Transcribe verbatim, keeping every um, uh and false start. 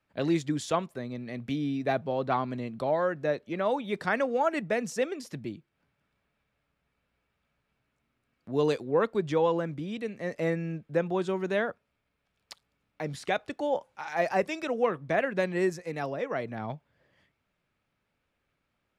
at least do something and, and be that ball-dominant guard that, you know, you kind of wanted Ben Simmons to be. Will it work with Joel Embiid and, and, and them boys over there? I'm skeptical. I, I think it'll work better than it is in L A right now.